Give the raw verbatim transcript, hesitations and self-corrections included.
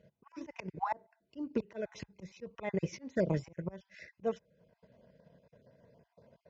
L'ús d'aquest web implica l'acceptació plena i sense reserves dels